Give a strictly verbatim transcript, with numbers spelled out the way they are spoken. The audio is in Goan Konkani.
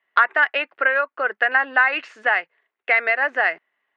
आतां एक प्रयोग करतना लायट्स जाय, कॅमेरा जाय.